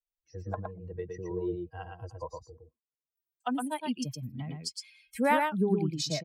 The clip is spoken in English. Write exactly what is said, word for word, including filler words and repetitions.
as many individually uh, as possible. On a slightly different note, throughout your leadership